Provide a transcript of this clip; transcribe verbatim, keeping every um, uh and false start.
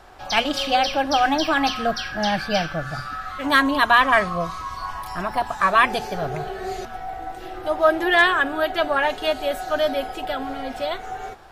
তাহলে শেয়ার করবো, অনেক অনেক লোক শেয়ার করবে, আমি আবার আসবো, আমাকে আবার দেখতে পাবো। তো বন্ধুরা, আমিও একটা বড়া খেয়ে টেস্ট করে দেখছি কেমন হয়েছে।